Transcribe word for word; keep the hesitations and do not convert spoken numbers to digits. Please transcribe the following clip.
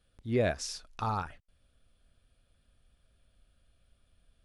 Yes, I.